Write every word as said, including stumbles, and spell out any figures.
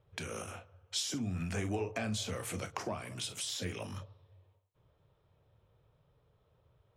Uh, soon they will answer for the crimes of Salem.